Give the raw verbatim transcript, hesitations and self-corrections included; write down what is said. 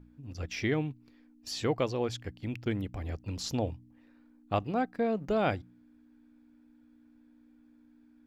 Зачем? Все казалось каким-то непонятным сном. Однако, да,